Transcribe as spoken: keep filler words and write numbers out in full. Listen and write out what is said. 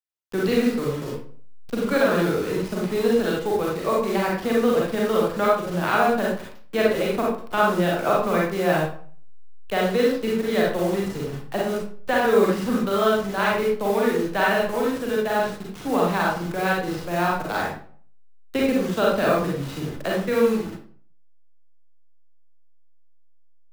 Det er jo det, vi skal på. Så begynder man jo som kvinde til at tro på at sige, okay, jeg har kæmpet og kæmpet og knoklet på den her arbejdsplads. Jeg bliver ikke kommet frem, jeg opnår ikke det, jeg gerne vil. Det er fordi, jeg er dårlig til det. Altså, der er det jo ligesom bedre at sige, nej, det er ikke dårligt. Der er dårligt til det, der er en struktur her, som gør, at det er sværere for dig. Det kan du så tage op med din chef. Altså, det er jo